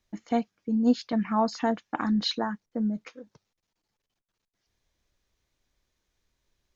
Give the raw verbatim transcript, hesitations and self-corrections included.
Effekt wie nicht im Haushalt veranschlagte Mittel.